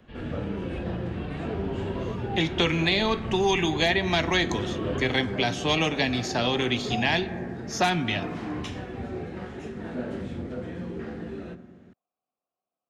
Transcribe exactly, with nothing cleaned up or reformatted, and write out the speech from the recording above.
El torneo tuvo lugar en Marruecos, que reemplazó al organizador original, Zambia.